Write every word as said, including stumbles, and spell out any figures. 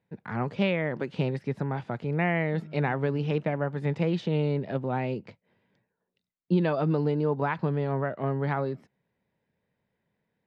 I don't care, but Candace gets on my fucking nerves. Mm-hmm. And I really hate that representation of like, you know, of millennial black women on, on reality